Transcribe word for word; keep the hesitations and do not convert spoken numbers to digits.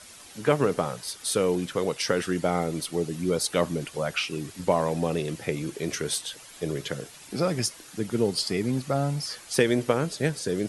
government bonds. So you talk about treasury bonds where the U S government will actually borrow money and pay you interest in return. Is that like a, the good old savings bonds? Savings bonds, yeah. Savings